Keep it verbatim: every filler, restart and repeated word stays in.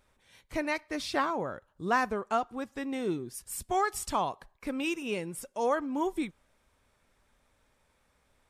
Connect the Shower, lather up with the news, sports talk, comedians, or movie